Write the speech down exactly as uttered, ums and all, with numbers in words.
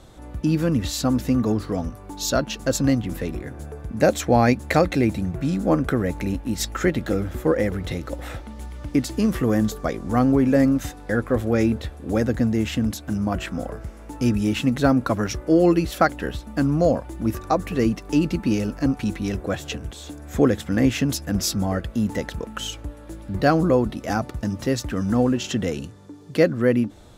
even if something goes wrong, such as an engine failure. That's why calculating V one correctly is critical for every takeoff. It's influenced by runway length, aircraft weight, weather conditions, and much more. Aviation Exam covers all these factors and more with up-to-date A T P L and P P L questions, full explanations and smart e-textbooks. Download the app and test your knowledge today. Get ready